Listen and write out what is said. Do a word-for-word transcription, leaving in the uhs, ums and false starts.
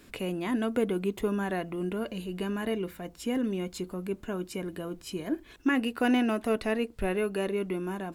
Kenya nobedo gi tuo mar adundo e higa mar eluf achiel mia ochiko gi prauchiel gi auchiel, ma gikone notho tarik prariyo gi ariyo dwe mar